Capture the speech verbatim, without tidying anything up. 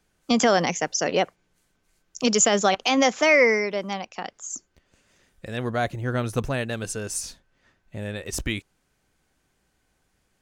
Until the next episode, yep. It just says, like, and the third, and then it cuts. And then we're back, and here comes the planet Nemesis. And then it speaks.